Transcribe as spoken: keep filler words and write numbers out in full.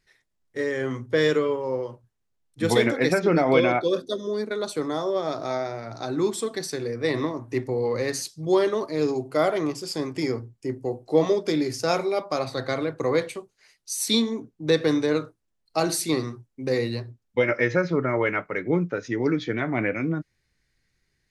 Em, pero yo Bueno, siento que esa es sí, una que todo, buena, todo está muy relacionado a- a- al uso que se le dé, ¿no? Tipo, es bueno educar en ese sentido, tipo, cómo utilizarla para sacarle provecho sin depender al cien de ella. bueno, esa es una buena pregunta. Si evoluciona de manera natural,